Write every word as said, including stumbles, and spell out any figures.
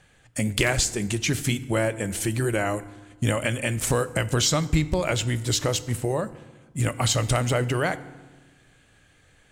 and guest and get your feet wet and figure it out. You know, and, and for and for some people, as we've discussed before, you know, sometimes I direct.